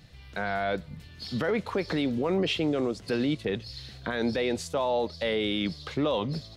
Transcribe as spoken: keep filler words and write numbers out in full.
Uh, very quickly, one machine gun was deleted and they installed a plug